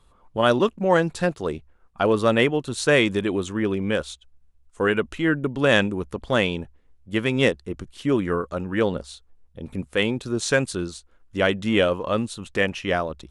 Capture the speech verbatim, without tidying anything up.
When I looked more intently, I was unable to say that it was really mist, for it appeared to blend with the plain, giving it a peculiar unrealness, and conveying to the senses the idea of unsubstantiality.